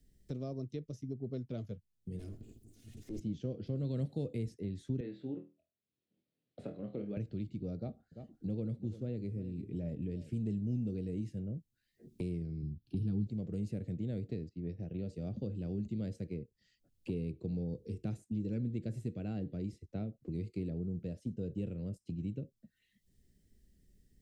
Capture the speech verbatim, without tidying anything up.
reservado con tiempo, así que ocupé el transfer. Mira, sí, sí, yo, yo no conozco, es el sur, el sur. O sea, conozco los lugares turísticos de acá. No conozco Ushuaia, que es el, la, el fin del mundo que le dicen, ¿no? Eh, que es la última provincia de Argentina, ¿viste? Si ves de arriba hacia abajo, es la última, esa que, que como estás literalmente casi separada del país, está, porque ves que la une un pedacito de tierra nomás, chiquitito.